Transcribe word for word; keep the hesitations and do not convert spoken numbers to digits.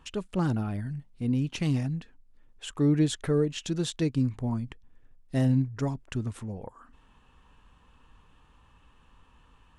a flat iron in each hand, screwed his courage to the sticking point, and dropped to the floor.